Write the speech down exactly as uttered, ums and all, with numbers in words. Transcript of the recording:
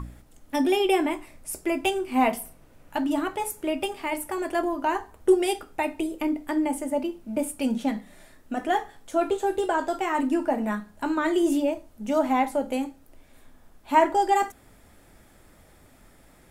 अगले इडियम है splitting hairs. अब यहाँ पे स्प्लिटिंग हेयर्स का मतलब होगा टू मेक पेटी एंड अननेसेसरी डिस्टिंक्शन, मतलब छोटी छोटी बातों पे आर्ग्यू करना। अब मान लीजिए जो हेयर्स होते हैं, हेयर को अगर आप